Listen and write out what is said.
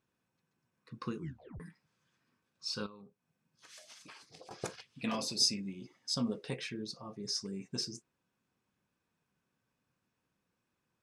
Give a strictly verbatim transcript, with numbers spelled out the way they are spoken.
completely. So you can also see the some of the pictures. Obviously, this is